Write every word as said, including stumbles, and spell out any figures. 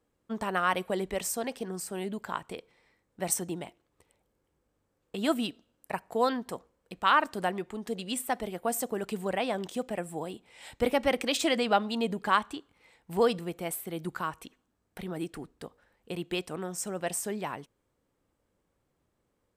allontanare quelle persone che non sono educate verso di me. E io vi racconto e parto dal mio punto di vista perché questo è quello che vorrei anch'io per voi, perché per crescere dei bambini educati voi dovete essere educati prima di tutto, e ripeto, non solo verso gli altri.